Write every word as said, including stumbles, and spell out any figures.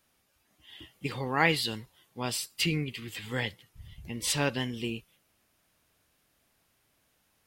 The horizon was tinged with red, and suddenly